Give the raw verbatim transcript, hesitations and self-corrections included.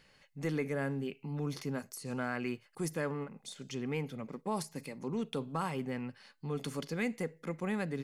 delle grandi multinazionali. Questo è un suggerimento, una proposta che ha voluto Biden molto fortemente. Proponeva